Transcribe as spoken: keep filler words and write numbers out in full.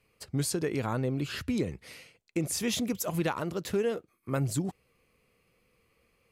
müsste der Iran nämlich spielen. Inzwischen gibt es auch wieder andere Töne. Man sucht